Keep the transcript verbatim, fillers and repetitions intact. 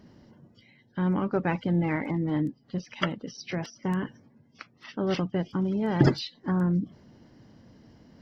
Um, I'll go back in there and then just kind of distress that a little bit on the edge. Um,